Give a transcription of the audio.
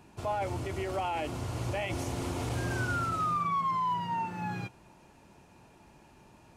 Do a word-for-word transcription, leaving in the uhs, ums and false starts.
Bye, we'll give you a ride. Thanks.